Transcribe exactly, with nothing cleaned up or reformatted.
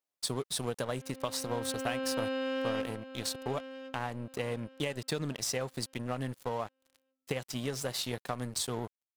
So, so we're delighted, first of all, so thanks for, for um, your support. And um, yeah, the tournament itself has been running for thirty years this year coming, so